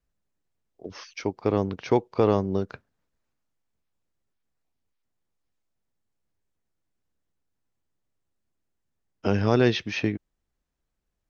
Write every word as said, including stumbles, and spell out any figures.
Of, çok karanlık, çok karanlık. Ay, hala hiçbir şey.